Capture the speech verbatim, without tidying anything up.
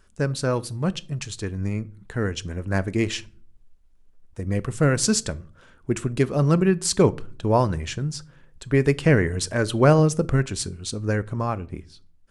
themselves much interested in the encouragement of navigation. They may prefer a system which would give unlimited scope to all nations to be the carriers as well as the purchasers of their commodities.